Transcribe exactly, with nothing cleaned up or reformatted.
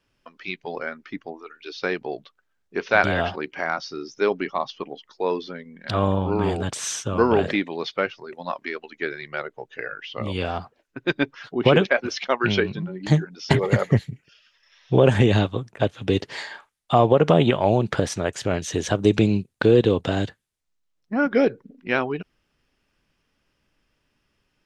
people and people that are disabled. If that Yeah. actually passes, there'll be hospitals closing, and Oh man, rural that's so rural bad. people especially will not be able to get any medical care. So Yeah. we What should if have this conversation in a mm. year and to see what happens. What yeah, God forbid. Uh, what about your own personal experiences? Have they been good or bad? Yeah, good. Yeah, we